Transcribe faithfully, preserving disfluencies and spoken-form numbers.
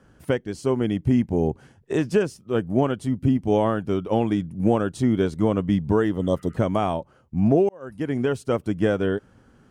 affected so many people. It's just like one or two people aren't the only one or two that's going to be brave enough to come out. More are getting their stuff together.